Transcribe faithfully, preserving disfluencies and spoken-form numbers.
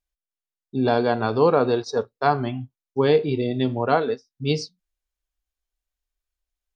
La ganadora del certamen fue Irene Morales, Miss